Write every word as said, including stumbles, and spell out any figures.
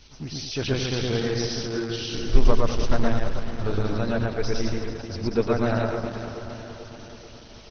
Cieszę się, że jest próba szukania rozwiązania kwestii zbudowania